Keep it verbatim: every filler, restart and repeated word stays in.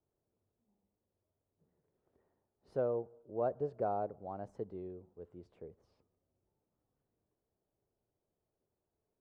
So, what does God want us to do with these truths?